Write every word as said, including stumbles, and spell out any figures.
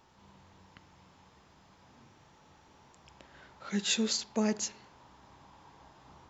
хочу спать